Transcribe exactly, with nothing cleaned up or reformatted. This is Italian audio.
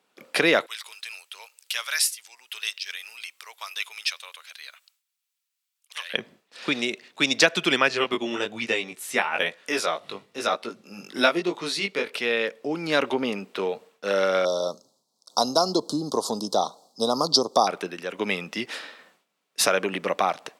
Crea quel contenuto che avresti voluto leggere in un libro quando hai cominciato la tua carriera. Ok. Okay. Quindi, quindi già tu, tu lo immagini proprio come una guida a iniziare. Esatto, esatto. La vedo così perché ogni argomento, eh, andando più in profondità, nella maggior parte degli argomenti, sarebbe un libro a parte.